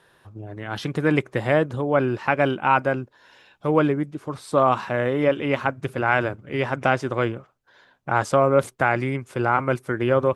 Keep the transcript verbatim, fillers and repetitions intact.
يعني عشان كده الاجتهاد هو الحاجة الأعدل، هو اللي بيدي فرصة حقيقية لأي حد في العالم، أي حد عايز يتغير، يعني سواء بقى في التعليم، في العمل، في الرياضة،